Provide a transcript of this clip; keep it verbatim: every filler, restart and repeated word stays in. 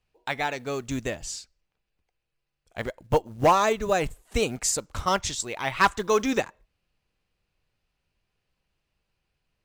I got to go do this. I, but why do I think subconsciously I have to go do that?